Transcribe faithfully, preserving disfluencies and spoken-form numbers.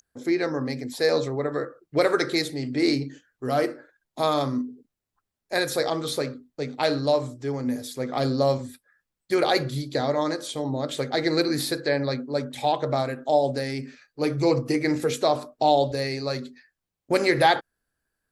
freedom or making sales or whatever, whatever the case may be, right? Um, and it's like, I'm just like, like, I love doing this. Like, I love, dude, I geek out on it so much. Like, I can literally sit there and like, like talk about it all day, like go digging for stuff all day. Like when you're that